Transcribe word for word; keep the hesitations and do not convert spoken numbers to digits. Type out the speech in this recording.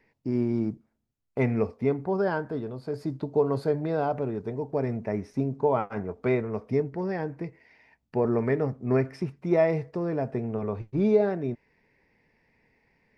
Y en los tiempos de antes, yo no sé si tú conoces mi edad, pero yo tengo cuarenta y cinco años, pero en los tiempos de antes, por lo menos no existía esto de la tecnología ni